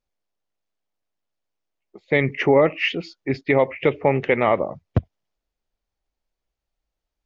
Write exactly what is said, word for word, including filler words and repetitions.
Saint George's ist die Hauptstadt von Grenada.